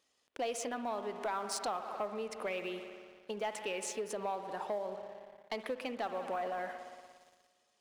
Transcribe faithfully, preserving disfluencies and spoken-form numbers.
Place in a mold with brown stock or meat gravy. In that case, use a mold with a hole, and cook in double boiler.